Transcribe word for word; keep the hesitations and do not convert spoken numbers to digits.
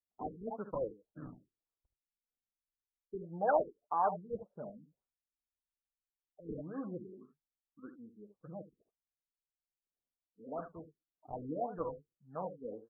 I've never thought it. The more obvious thing, and usually the easiest to make. Once I wonder, know this,